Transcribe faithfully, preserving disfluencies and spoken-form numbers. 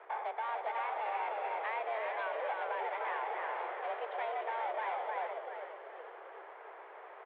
The dogs that I had, I didn't um, put them out of the house. And if you train a dog right, right.